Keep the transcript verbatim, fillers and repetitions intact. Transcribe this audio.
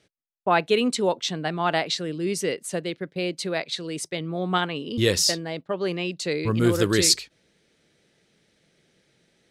by getting to auction, they might actually lose it. So they're prepared to actually spend more money yes. than they probably need to. Remove the risk. To,